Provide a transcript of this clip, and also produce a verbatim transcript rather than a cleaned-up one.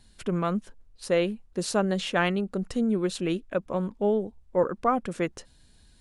of the month, say the sun is shining continuously upon all or a part of it.